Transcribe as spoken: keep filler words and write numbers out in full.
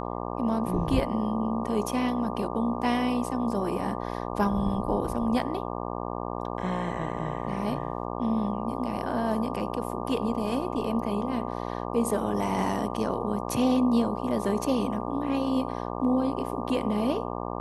cái món phụ kiện thời trang mà kiểu bông tai xong rồi à, vòng cổ xong nhẫn ấy. À, đấy, ừ, những cái uh, những cái kiểu phụ kiện như thế thì em thấy là bây giờ là kiểu trend, nhiều khi là giới trẻ nó cũng hay mua những cái phụ kiện đấy.